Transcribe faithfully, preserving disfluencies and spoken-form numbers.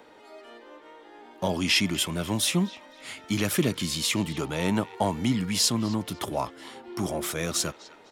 Enrichi de son invention, il a fait l'acquisition du domaine en mille huit cent quatre-vingt-treize pour en faire sa